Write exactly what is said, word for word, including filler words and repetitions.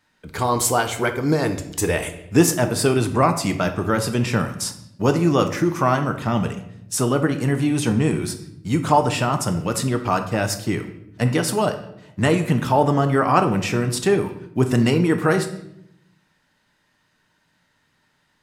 com slash recommend today. This episode is brought to you by Progressive Insurance. Whether you love true crime or comedy, celebrity interviews or news, you call the shots on what's in your podcast queue. And guess what? Now you can call them on your auto insurance too with the Name Your Price.